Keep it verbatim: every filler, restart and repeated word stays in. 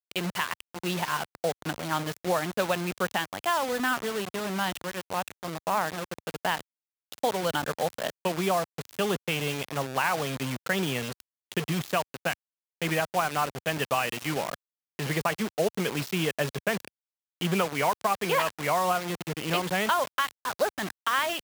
impact we have ultimately on this war. And so when we pretend like, oh, we're not really doing much, we're just watching from afar and hoping for the best, total and utter bullshit. But we are facilitating and allowing the Ukrainians to do self-defense. Maybe that's why I'm not as offended by it as you are, is because I do ultimately see it as defensive. Even though we are propping yeah. it up, we are allowing it to, you know it, what I'm saying? Oh, I, I, listen, I